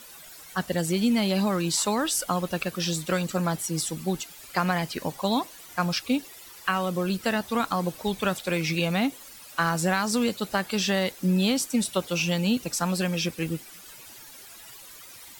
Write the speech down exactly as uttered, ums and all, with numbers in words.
A teraz jediné jeho resource, alebo tak akože zdroj informácií sú buď kamaráti okolo, kamošky, alebo literatúra, alebo kultúra, v ktorej žijeme. A zrazu je to také, že nie je s tým stotožnený, tak samozrejme, že prídu